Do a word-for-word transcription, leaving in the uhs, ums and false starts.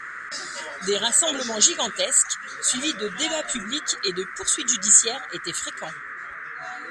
Des rassemblements gigantesques, suivis de débats publics et de poursuites judiciaires, étaient fréquents.